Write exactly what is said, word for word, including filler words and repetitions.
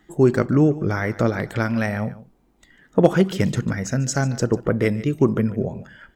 คุยกับลูกหลายต่อหลายครั้งแล้วเขาบอกให้เขียนจดหมายสั้นๆสรุปประเด็นที่คุณเป็นห่วง